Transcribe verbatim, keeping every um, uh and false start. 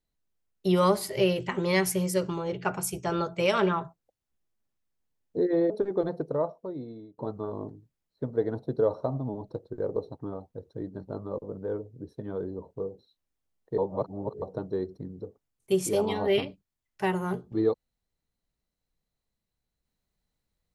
¿Y vos eh, también haces eso como de ir capacitándote o no? Eh, estoy con este trabajo y cuando, siempre que no estoy trabajando, me gusta estudiar cosas nuevas. Estoy intentando aprender diseño de videojuegos, que es ba- bastante distinto. Y además Diseño bastante de, perdón, video,